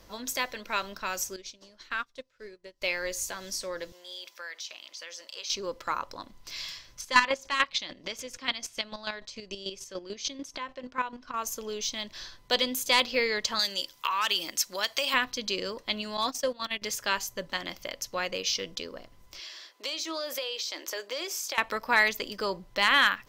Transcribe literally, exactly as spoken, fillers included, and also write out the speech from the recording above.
home step and problem cause solution, you have to prove that there is some sort of need for a change. There's an issue, a problem. Satisfaction. This is kind of similar to the solution step and problem cause solution, but instead here you're telling the audience what they have to do, and you also want to discuss the benefits, why they should do it. Visualization. So this step requires that you go back